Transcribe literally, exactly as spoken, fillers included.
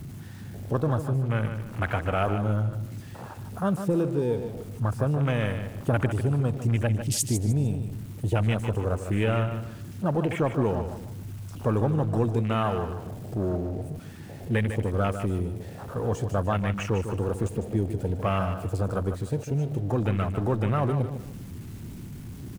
Πρώτα μαθαίνουμε να καδράρουμε. Αν θέλετε, μαθαίνουμε και να πετυχαίνουμε την ιδανική στιγμή για μια φωτογραφία. Να πω το πιο απλό. Το λεγόμενο golden hour που λένε οι φωτογράφοι, όσοι τραβάνε έξω φωτογραφίες τοπίου και τα λοιπά και θες να τραβήξεις έξω, είναι το golden hour. Το golden hour είναι